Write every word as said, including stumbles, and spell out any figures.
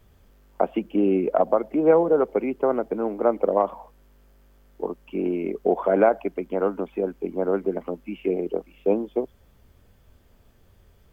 Así que a partir de ahora los periodistas van a tener un gran trabajo, porque ojalá que Peñarol no sea el Peñarol de las noticias y de los disensos,